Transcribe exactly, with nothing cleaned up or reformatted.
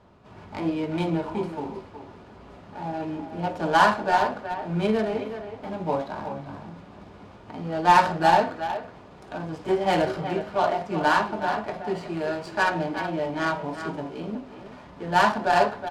en je minder goed voelt. Um, je hebt een lage buik, een middenrif en een borstademhaling. En je lage buik, dus dit hele gebied, vooral echt die lage buik, echt tussen je schaambeen en je navel zit het in. Je lage buik